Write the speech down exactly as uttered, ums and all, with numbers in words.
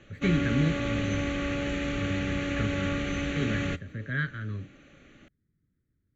ステージさんも、えー、使うかなと言われました。それから、あの、